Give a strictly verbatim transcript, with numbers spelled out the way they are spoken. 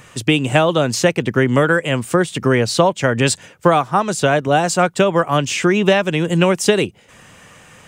is being held on second-degree murder and first-degree assault charges for a homicide last October on Shreve Avenue in North City.